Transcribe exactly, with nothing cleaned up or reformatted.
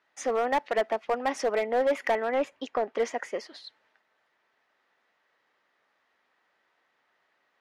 sobre una plataforma sobre nueve escalones y con tres accesos.